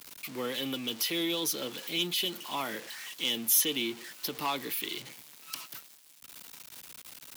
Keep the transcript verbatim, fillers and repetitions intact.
were in the materials of ancient art and city topography.